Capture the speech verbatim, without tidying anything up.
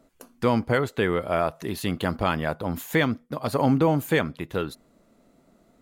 De påstod att i sin kampanj att om, fem, alltså om de femtio tusen